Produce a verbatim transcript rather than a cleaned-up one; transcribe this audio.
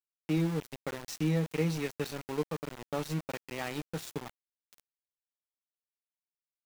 es diferencia, creix i es desenvolupa per mitosi per crear hifes somàtics.